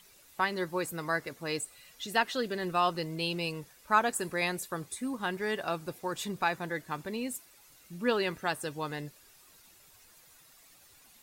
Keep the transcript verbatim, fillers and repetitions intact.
find their voice in the marketplace. She's actually been involved in naming products and brands from two hundred of the Fortune five hundred companies. Really impressive woman.